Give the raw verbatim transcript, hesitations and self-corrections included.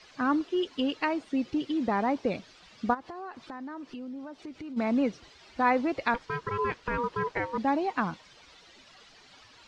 ᱟᱢ ᱠᱤ ᱮ ᱟᱭ C T E ᱫᱟᱨᱟᱭᱛᱮ ᱵᱟᱛᱟᱣᱟᱜ ᱥᱟᱱᱟᱢ ᱤᱭᱩᱱᱤᱵᱷᱟᱨᱥᱤᱴᱤ ᱢᱮᱱᱮᱡᱰ ᱯᱨᱟᱭᱵᱷᱮᱴ ᱟᱥᱲᱟ ᱠᱚᱨᱮᱱᱟᱜ ᱛᱟᱹᱞᱤᱠᱟᱢ ᱮᱢ ᱫᱟᱲᱮᱭᱟᱜᱼᱟ ?